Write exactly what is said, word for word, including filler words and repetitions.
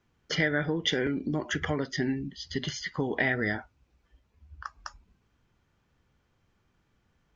Terre Haute Metropolitan Statistical Area.